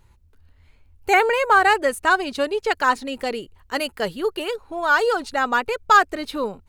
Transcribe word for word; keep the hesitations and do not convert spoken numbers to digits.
તેમણે મારા દસ્તાવેજોની ચકાસણી કરી અને કહ્યું કે હું આ યોજના માટે પાત્ર છું.